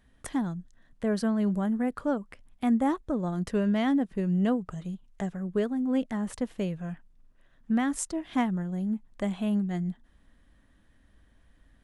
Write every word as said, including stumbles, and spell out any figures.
town there was only one red cloak, and that belonged to a man of whom nobody ever willingly asked a favor, Master Hammerling the hangman.